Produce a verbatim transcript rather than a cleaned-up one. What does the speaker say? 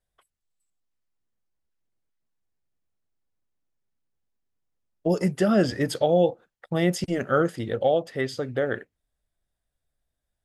Well, it does. It's all planty and earthy. It all tastes like dirt.